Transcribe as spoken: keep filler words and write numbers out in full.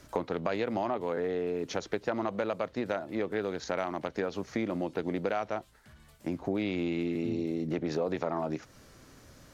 contro il Bayern Monaco, e ci aspettiamo una bella partita. Io credo che sarà una partita sul filo, molto equilibrata, in cui gli episodi faranno la differenza.